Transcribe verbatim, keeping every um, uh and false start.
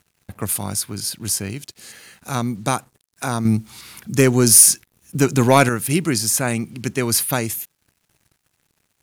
sacrifice was received. Um, but um, there was, the, the writer of Hebrews is saying, but there was faith